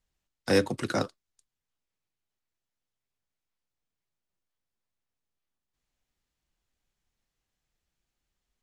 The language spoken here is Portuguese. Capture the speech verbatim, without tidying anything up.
Aí é complicado.